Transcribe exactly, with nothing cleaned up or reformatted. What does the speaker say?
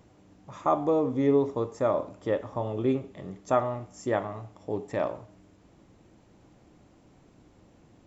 Harbour Ville Hotel Keat Hong Link and Chang Ziang Hotel